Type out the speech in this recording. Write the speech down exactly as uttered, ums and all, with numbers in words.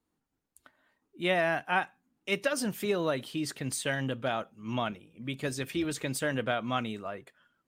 Yeah, I, it doesn't feel like he's concerned about money, because if he was concerned about money, like